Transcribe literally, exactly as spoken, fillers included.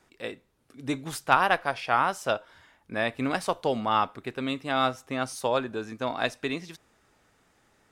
é, degustar a cachaça, né, que não é só tomar, porque também tem as, tem as sólidas, então a experiência de